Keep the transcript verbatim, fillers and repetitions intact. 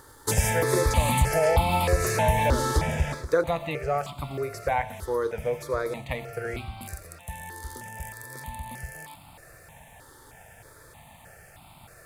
Doug got the exhaust a couple weeks back for the Volkswagen Type three.